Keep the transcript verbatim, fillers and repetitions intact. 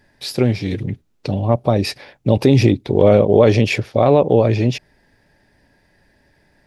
estrangeiro. Então, rapaz, não tem jeito. Ou a, ou a gente fala, ou a gente